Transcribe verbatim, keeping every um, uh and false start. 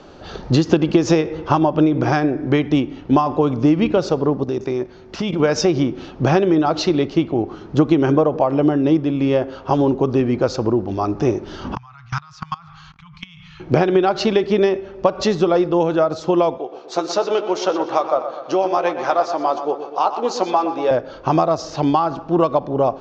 जिस तरीके से हम अपनी बहन बेटी माँ को एक देवी का स्वरूप देते हैं, ठीक वैसे ही बहन मीनाक्षी लेखी को, जो कि मेंबर ऑफ पार्लियामेंट नई दिल्ली है, हम उनको देवी का स्वरूप मानते हैं। हमारा ग्यारह समाज, क्योंकि बहन मीनाक्षी लेखी ने पच्चीस जुलाई दो हज़ार सोलह को संसद में क्वेश्चन उठाकर जो हमारे ग्यारह समाज को आत्मसम्मान दिया है, हमारा समाज पूरा का पूरा